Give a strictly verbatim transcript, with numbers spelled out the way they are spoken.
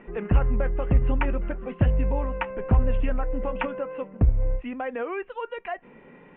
Im Krankenbett verrätst du mir, du Fick mich echt die Volus. Bekomm ne Stirnlacken vom Schulterzucken. Zieh meine Hose runter, ganz